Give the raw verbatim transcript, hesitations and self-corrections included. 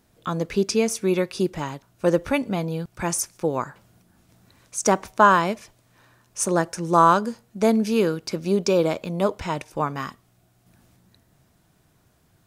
On the P T S Reader keypad, for the print menu, press four. Step five. Select Log, then View to view data in Notepad format.